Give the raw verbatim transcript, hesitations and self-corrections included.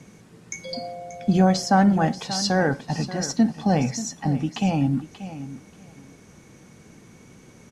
Your son went to serve at a distant place and became